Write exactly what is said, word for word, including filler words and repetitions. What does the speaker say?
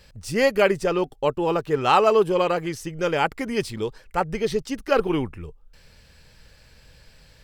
যে গাড়ি চালক অটোওয়ালাকে লাল আলো জ্বলার আগেই সিগন্যালে আটকে দিয়েছিল, তার দিকে সে চিৎকার করে উঠল।